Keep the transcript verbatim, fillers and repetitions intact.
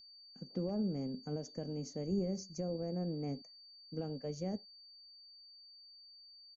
Actualment a les carnisseries ja ho venen net, blanquejat.